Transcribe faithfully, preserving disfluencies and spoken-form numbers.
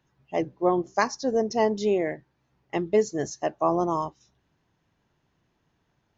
had grown faster than Tangier, and business had fallen off.